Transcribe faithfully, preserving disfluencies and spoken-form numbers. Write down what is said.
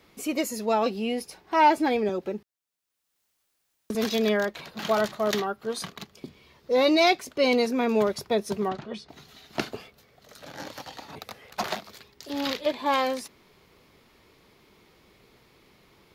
See, this is well used. Ah, it's not even open. These are generic watercolor markers. The next bin is my more expensive markers. And it has